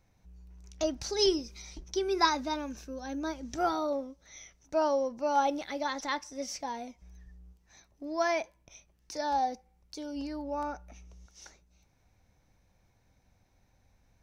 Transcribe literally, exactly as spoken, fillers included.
Hey, please, give me that venom fruit. I might, bro, bro, bro, I, I gotta talk to this guy. What uh, do you want?